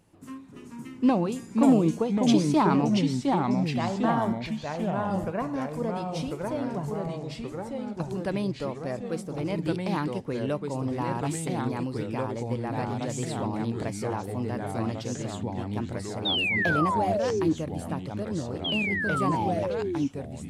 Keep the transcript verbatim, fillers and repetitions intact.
Noi comunque ci siamo, ci siamo, ci siamo, ci siamo. Un programma a cura di Cinzia. Appuntamento per questo venerdì è anche quello con la rassegna musicale della Valigia dei Suoni presso la Fondazione Cerri Suoni. Elena Guerra ha intervistato per noi Enrico Zanella.